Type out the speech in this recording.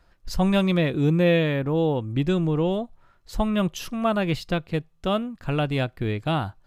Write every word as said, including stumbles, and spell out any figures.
성령님의 은혜로 믿음으로 성령 충만하게 시작했던 갈라디아 교회가